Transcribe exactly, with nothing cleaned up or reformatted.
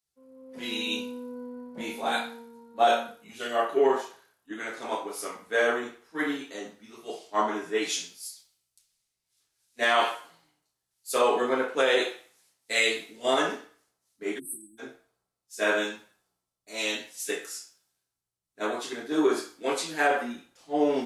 B, B flat. But using our chords, you're going to come up with some very pretty and beautiful harmonizations. Now, so we're going to play a one, major seven, seven, and six. Now what you're going to do is, once you have the tone